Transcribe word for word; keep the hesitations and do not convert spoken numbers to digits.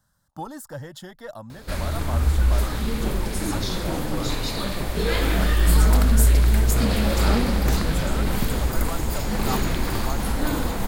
police કહે છે કે અમને તમારા પાડોશી પાસેથી